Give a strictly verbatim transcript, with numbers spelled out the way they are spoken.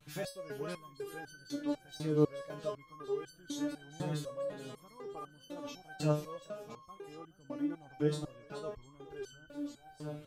Gesto de guerra en defensa de San Festivo del Cantábrico Noroeste se reunió esta mañana en Ferrol para mostrar su rechazo al parque eólico marino nordeste proyectado por una empresa